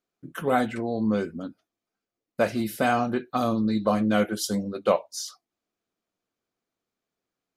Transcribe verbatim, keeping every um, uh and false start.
gradual movement, that he found it only by noticing the dots.